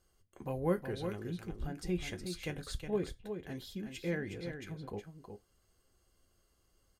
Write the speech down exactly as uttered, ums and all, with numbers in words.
But workers on illegal plantations get exploited and huge areas of jungle